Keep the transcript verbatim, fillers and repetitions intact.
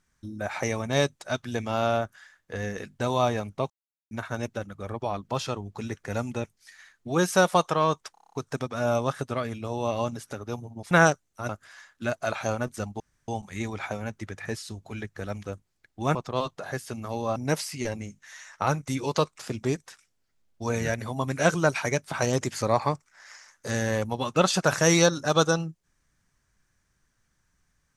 الحيوانات قبل ما آه، الدواء ينتقل ان احنا نبدأ نجربه على البشر وكل الكلام ده. وفترات كنت ببقى واخد رأيي اللي هو اه نستخدمهم وفي النهاية أنا لا، الحيوانات ذنبهم ايه والحيوانات دي بتحس وكل الكلام ده. وانا فترات احس ان هو نفسي يعني عندي قطط في البيت، ويعني هما من اغلى الحاجات في حياتي بصراحة. أه ما بقدرش اتخيل ابدا